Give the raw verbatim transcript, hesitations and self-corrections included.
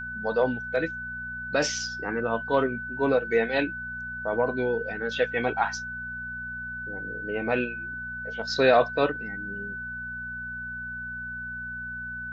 الموضوع مختلف. بس يعني لو هقارن جولر بيامال فبرضه يعني انا شايف يامال احسن. يعني يامال شخصيه اكتر يعني.